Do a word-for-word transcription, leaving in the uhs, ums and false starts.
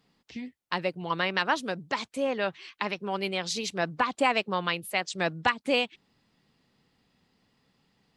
plus avec moi-même. Avant, je me battais là, avec mon énergie, je me battais avec mon mindset, je me battais